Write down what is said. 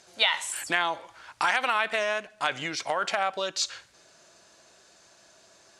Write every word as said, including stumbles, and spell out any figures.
Yes. Now, I have an iPad. I've used our tablets.